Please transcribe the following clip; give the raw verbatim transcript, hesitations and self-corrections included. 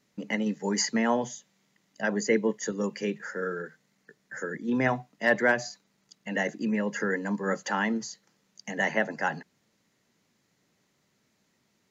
any voicemails, I was able to locate her her email address, and I've emailed her a number of times, and I haven't gotten